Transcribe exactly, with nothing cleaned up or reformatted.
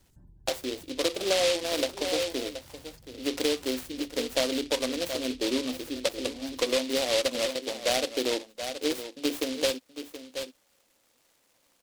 Así es. Y por otro lado, una de las cosas que yo creo que es indispensable, por lo menos en el Perú, no sé si pasa lo mismo en Colombia, ahora me vas a contar, pero es